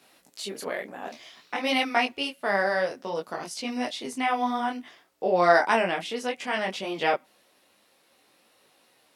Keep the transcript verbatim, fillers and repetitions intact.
she was wearing that. I mean, it might be for the lacrosse team that she's now on, or, I don't know, she's, like, trying to change up